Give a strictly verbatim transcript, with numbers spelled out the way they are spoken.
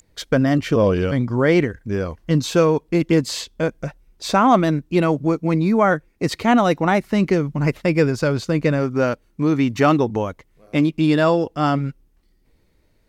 exponentially, oh, yeah. even greater. Yeah. And so it, it's uh, Solomon. You know, w- when you are, it's kind of like when I think of when I think of this, I was thinking of the movie Jungle Book, wow. and you know, um,